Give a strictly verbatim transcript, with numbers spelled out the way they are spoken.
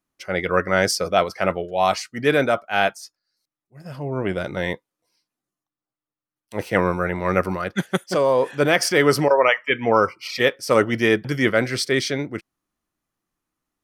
trying to get organized. So that was kind of a wash. We did end up at, where the hell were we that night? I can't remember anymore. Never mind. So the next day was more when I did more shit. So like we did, did the Avenger Station, which